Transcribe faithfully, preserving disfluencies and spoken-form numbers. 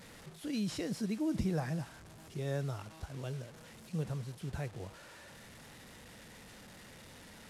最现实的一个问题来了，天哪，台湾人，因为他们是住泰国，